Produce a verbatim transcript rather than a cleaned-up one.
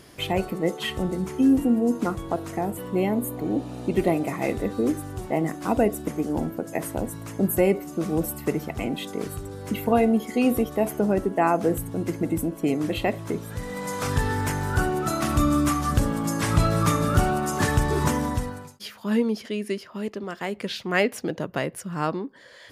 Scheikewitsch und in diesem Mutmach-Podcast lernst du, wie du dein Gehalt erhöhst, deine Arbeitsbedingungen verbesserst und selbstbewusst für dich einstehst. Ich freue mich riesig, dass du heute da bist und dich mit diesen Themen beschäftigst. Ich freue mich riesig, heute Mareike Schmalz mit dabei zu haben.